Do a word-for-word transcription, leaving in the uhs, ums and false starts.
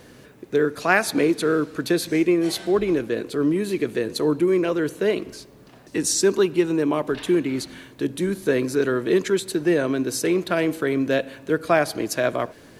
Their classmates are participating in sporting events or music events or doing other things. It's simply giving them opportunities to do things that are of interest to them in the same time frame that their classmates have.